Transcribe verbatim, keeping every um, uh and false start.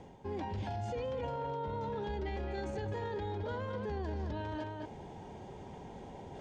Si l'on renaît un certain nombre de fois.